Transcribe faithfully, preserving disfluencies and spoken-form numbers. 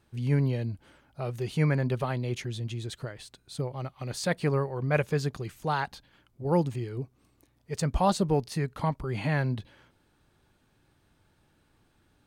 union of the human and divine natures in Jesus Christ. So on a, on a secular or metaphysically flat worldview, it's impossible to comprehend